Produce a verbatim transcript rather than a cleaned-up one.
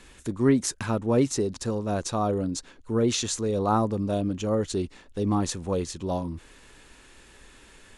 If the Greeks had waited till their tyrants graciously allowed them their majority, they might have waited long.